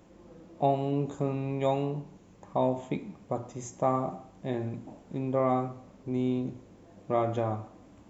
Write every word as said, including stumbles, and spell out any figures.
Ong Keng Yong Taufik Batisah and Indranee Rajah